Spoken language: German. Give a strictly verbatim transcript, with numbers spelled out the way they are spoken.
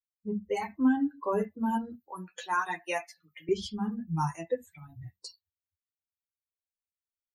Mit Bergmann, Goldmann und Clara Gertrud Wichmann war er befreundet.